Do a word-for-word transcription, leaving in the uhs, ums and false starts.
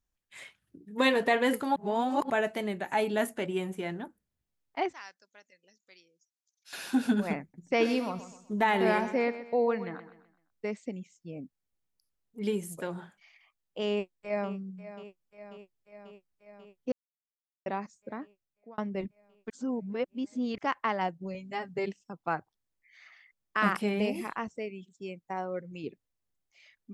Bueno, tal vez como como para tener ahí la experiencia, ¿no? Exacto, para tener la experiencia. Bueno, seguimos. Te voy Dale, a hacer una de Cenicienta. Bueno, listo. eh, em, ¿qué trastra cuando el sube visita a la dueña del zapato? A. Ok. Deja a Cenicienta dormir.